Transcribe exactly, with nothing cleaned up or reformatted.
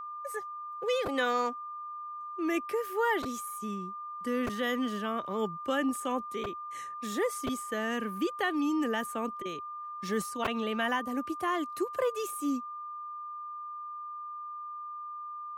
Oui ou non? Mais que vois-je ici? De jeunes gens en bonne santé. Je suis sœur Vitamine la santé. Je soigne les malades à l'hôpital tout près d'ici.